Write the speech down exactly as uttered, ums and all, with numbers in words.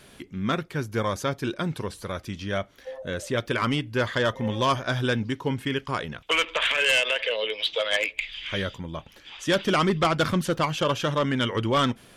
مركز دراسات الأنتروستراتيجية. سيادة العميد حياكم الله، أهلا بكم في لقائنا. كل التحية لك ولمستمعيك. حياكم الله. سيادة العميد، بعد خمسة عشر شهرا من العدوان